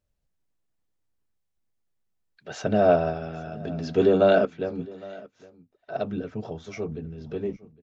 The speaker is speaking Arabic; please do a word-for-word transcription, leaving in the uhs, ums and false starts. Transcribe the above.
بس انا بالنسبه لي انا افلام قبل ألفين وخمستاشر بالنسبه لي